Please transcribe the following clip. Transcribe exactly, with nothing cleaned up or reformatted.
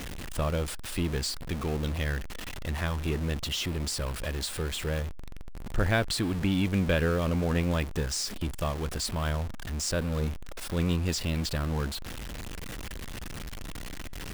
thought of Phoebus, the golden-haired, and how he had meant to shoot himself at his first ray. Perhaps it would be even better on a morning like this, he thought with a smile, and suddenly, flinging his hands downwards,